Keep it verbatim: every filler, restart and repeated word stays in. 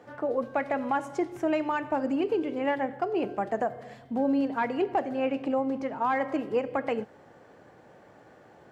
உட்பட்ட மஸ்ஜித் சுலைமான் பகுதியில் இன்று நிலநடுக்கம் ஏற்பட்டது. பூமியின் அடியில் பதினேழு கிலோமீட்டர் ஆழத்தில் ஏற்பட்ட